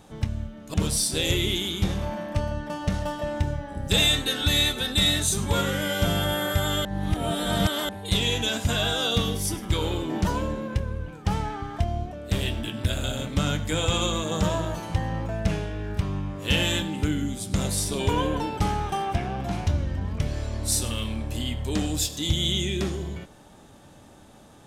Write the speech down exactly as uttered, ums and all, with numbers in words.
Say, then to live in this world in a house of gold and deny my God and lose my soul. Some people steal